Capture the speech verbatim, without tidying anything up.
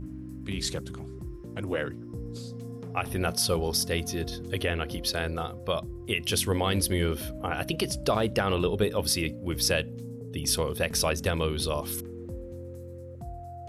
be skeptical and wary. I think that's so well stated. Again, I keep saying that, but it just reminds me of, I think it's died down a little bit. Obviously, we've said these sort of exercise demos are